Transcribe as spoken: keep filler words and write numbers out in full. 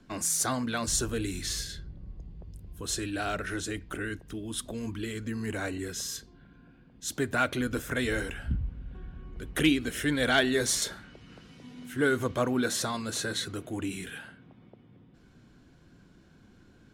Ensemble ensevelissent, fossés larges et creux tous comblés de murailles, spectacles de frayeur, de cris de funérailles, fleuve par où le sang ne cesse de courir.